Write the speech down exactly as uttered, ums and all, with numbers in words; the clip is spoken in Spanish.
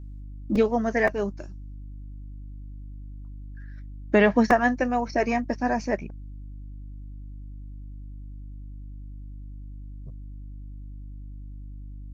yo como terapeuta, pero justamente me gustaría empezar a hacerlo.